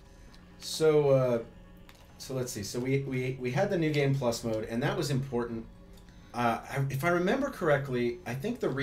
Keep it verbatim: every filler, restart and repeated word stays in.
So, uh, so let's see. So we, we, we had the New Game Plus mode, and that was important. Uh, if I remember correctly, I think the